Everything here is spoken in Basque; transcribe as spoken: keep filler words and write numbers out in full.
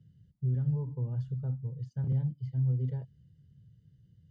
Durangoko azokako standean izango dira ere.